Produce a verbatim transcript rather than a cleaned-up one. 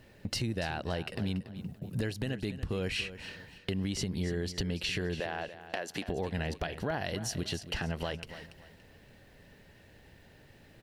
to that, like, I mean, there's been a big push in recent years to make sure that as people organize bike rides, which is kind of like